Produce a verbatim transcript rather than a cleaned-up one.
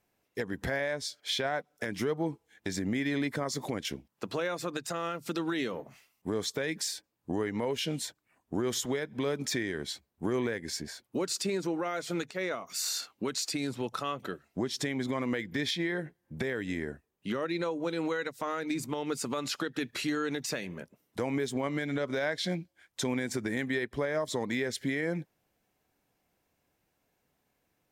Every pass, shot, and dribble is immediately consequential. The playoffs are the time for the real. Real stakes, real emotions, real sweat, blood, and tears, real legacies. Which teams will rise from the chaos? Which teams will conquer? Which team is going to make this year their year? You already know when and where to find these moments of unscripted, pure entertainment. Don't miss one minute of the action. Tune into the N B A playoffs on E S P N.